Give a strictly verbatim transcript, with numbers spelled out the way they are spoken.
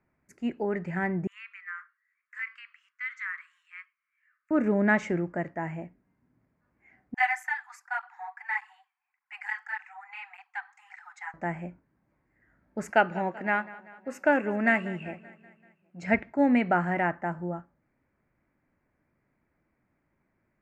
उसकी ओर ध्यान दिए बिना घर के भीतर जा रही है, वो रोना शुरू करता है। दरअसल उसका भौंकना ही पिघलकर रोने में तब्दील हो जाता है। उसका भौंकना उसका रोना ही है, झटकों में बाहर आता हुआ।